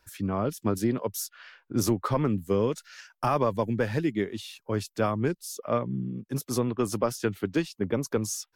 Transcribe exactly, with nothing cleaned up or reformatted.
Finals. Mal sehen, ob es so kommen wird. Aber warum behellige ich euch damit? Ähm, insbesondere, Sebastian, für dich eine ganz, ganz